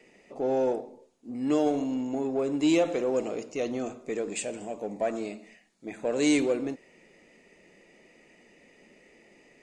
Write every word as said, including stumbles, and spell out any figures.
No un muy buen día, pero bueno, este año espero que ya nos acompañe mejor día igualmente.